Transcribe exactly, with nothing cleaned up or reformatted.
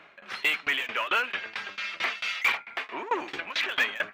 एक million dollar मुश्किल नहीं है।